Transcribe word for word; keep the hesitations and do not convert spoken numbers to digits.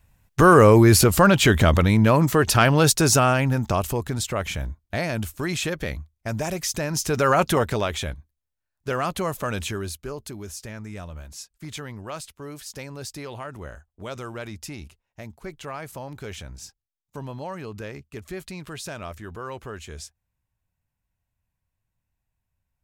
Burrow is a furniture company known for timeless design and thoughtful construction, and free shipping, and that extends to their outdoor collection. Their outdoor furniture is built to withstand the elements, featuring rust-proof stainless steel hardware, weather-ready teak, and quick-dry foam cushions. For Memorial Day, get fifteen percent off your Burrow purchase